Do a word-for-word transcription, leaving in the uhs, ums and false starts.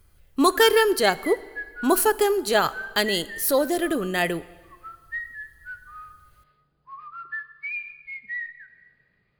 ముకర్రం జాకు ముఫఖం జా అనే సోదరుడు ఉన్నాడు.